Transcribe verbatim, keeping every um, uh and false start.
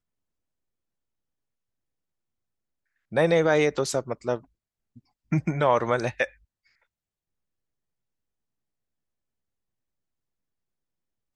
नहीं नहीं भाई, ये तो सब मतलब नॉर्मल है।